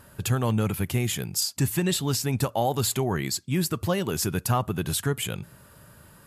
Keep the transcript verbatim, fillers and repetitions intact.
To turn on notifications. To finish listening to all the stories, use the playlist at the top of the description.